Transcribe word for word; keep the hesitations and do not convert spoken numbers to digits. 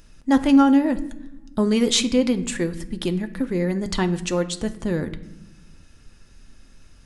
Nothing on earth, only that she did in truth begin her career in the time of George the Third.